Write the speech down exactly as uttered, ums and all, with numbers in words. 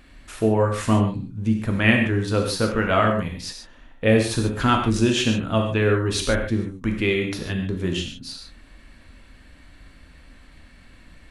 for from the commanders of separate armies as to the composition of their respective brigades and divisions.